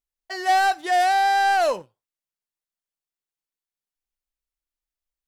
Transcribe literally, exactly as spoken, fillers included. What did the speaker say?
I love you.